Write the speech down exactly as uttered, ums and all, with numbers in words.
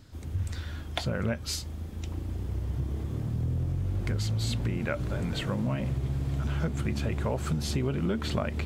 So let's get some speed up then this runway and hopefully take off and see what it looks like.